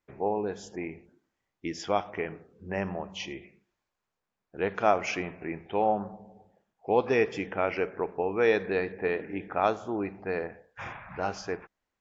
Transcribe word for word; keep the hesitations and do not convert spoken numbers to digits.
bolesti i svake nemoći. Rekavši im pri tom, hodeći, kaže, propovedajte i kazujte da se